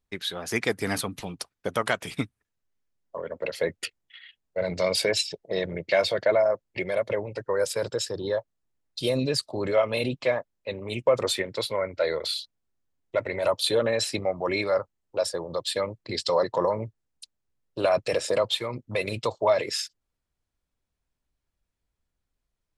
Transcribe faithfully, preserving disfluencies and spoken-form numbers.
egipcios, así que tienes un punto. Te toca a ti. Ah, bueno, perfecto. Bueno, entonces, en mi caso acá la primera pregunta que voy a hacerte sería, ¿quién descubrió América en mil cuatrocientos noventa y dos? La primera opción es Simón Bolívar, la segunda opción Cristóbal Colón, la tercera opción Benito Juárez.